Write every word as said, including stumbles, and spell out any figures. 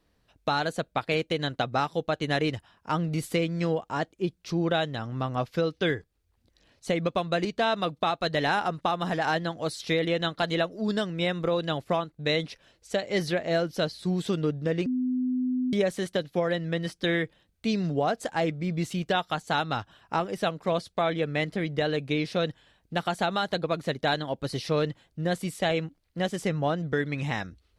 Para sa pakete ng tabako pati na rin ang disenyo at itsura ng mga filter. Sa iba pang balita, magpapadala ang pamahalaan ng Australia ng kanilang unang miyembro ng frontbench sa Israel sa susunod na linggo. Si Assistant Foreign Minister Tim Watts ay bibisita kasama ang isang cross-parliamentary delegation na kasama ang tagapagsalita ng oposisyon na si, Sim- na si Simon Birmingham.